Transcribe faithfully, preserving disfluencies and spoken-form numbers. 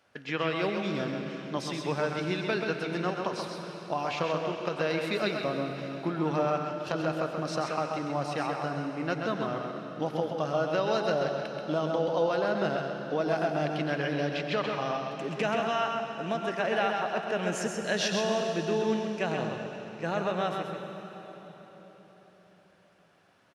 جرى يوميا نصيب هذه البلدة من القصف وعشرات القذائف أيضا، كلها خلفت مساحات واسعة من الدمار. وفوق هذا وذاك لا ضوء ولا ماء ولا أماكن العلاج الجرحى. الكهرباء المنطقة لها أكثر من ست أشهر بدون كهرباء، كهرباء ما في.